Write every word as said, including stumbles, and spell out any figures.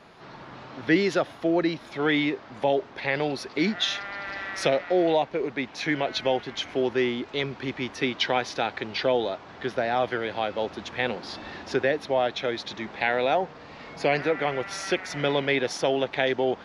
These are forty-three volt panels each, so all up it would be too much voltage for the M P P T TriStar controller, because they are very high voltage panels. So that's why I chose to do parallel. So I ended up going with six millimeter solar cable,